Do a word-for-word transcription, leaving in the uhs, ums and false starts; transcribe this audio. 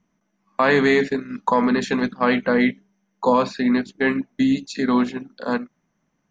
High waves in combination with high tide cause significant beach erosion and